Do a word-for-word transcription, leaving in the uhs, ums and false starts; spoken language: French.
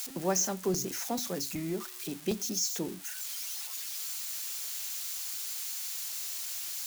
voit s'imposer Françoise Dürr et Betty Stöve.